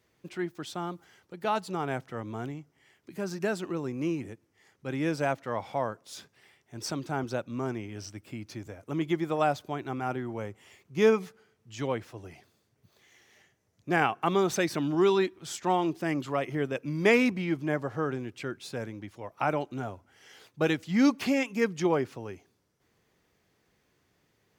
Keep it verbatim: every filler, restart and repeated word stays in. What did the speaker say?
country for some, but God's not after our money because He doesn't really need it, but He is after our hearts. And sometimes that money is the key to that. Let me give you the last point, and I'm out of your way. Give joyfully. Now, I'm going to say some really strong things right here that maybe you've never heard in a church setting before. I don't know. But if you can't give joyfully,